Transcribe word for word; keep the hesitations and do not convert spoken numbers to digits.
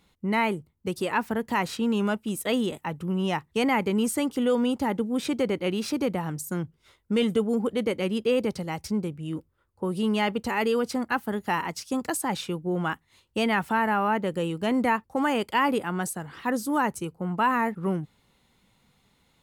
Nile da ke Afirka shi ne mafi tsayi a duniya, yana da nisan kilomita dubu shida da ɗari shida da hamsin, mil dubu huɗu da ɗari ɗaya da talatin da biyu. Kogin ya bi ta arewacin Afirka a cikin ƙasashe goma, yana farawa daga Uganda kuma ya ƙare a Masar har zuwa Tekun Bahar Rum.